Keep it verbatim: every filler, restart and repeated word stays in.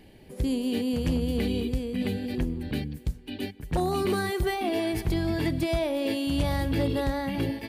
All my ways to the day and the night,